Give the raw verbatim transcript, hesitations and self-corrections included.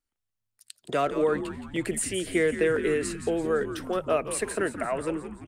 dot org, you can see here there is over uh, six hundred thousand